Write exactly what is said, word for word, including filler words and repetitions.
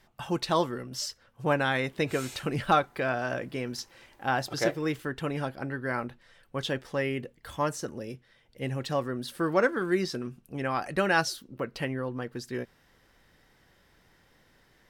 hotel rooms when I think of Tony Hawk uh, games, uh, specifically okay. for Tony Hawk Underground, which I played constantly in hotel rooms for whatever reason. You know, I don't ask what ten-year-old Mike was doing.